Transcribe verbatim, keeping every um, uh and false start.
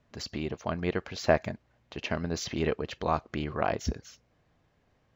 the speed of one meter per second, determine the speed at which block B rises.